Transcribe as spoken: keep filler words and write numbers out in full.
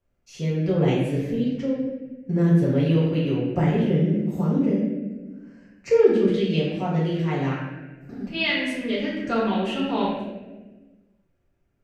钱都来自非洲，那怎么又会有白人、黄人？这就是演化的厉害啦。 Thế anh xin giải thích câu một số một.